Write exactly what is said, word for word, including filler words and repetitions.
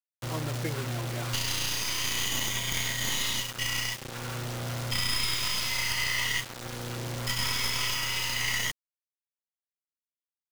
on the fingernail gouge.